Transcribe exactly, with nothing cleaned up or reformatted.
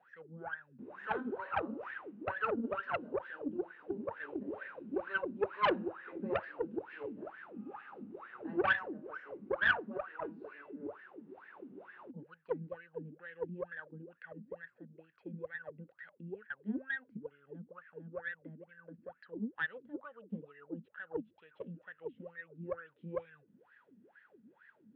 Obujjanjabi buno eddwaliro ly'e Mulago libutandise Sabbiiti era nga Dokita Eve agamba nti buli lunaku bafuna abalwadde abiri mu basatu abeetaaga obujjanjabi bw'ekika bw'ekiti ekya intervention radiology.